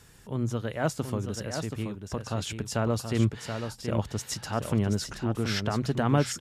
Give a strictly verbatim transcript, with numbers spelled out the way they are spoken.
Unsere erste Folge des S W P-Podcast Spezial aus dem, ja auch das Zitat von Janis Kluge stammte damals